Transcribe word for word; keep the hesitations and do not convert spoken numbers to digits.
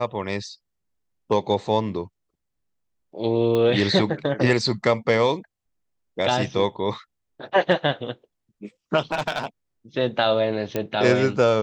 japonés, tocó fondo. Uy, Y el, sub, y el subcampeón casi casi. tocó. Ese está bueno, ese está Ese bueno. está